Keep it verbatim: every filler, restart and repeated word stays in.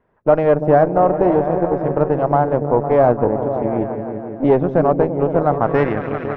La Universidad del Norte yo siento que siempre ha tenido más el enfoque al derecho civil y eso se nota incluso en las materias.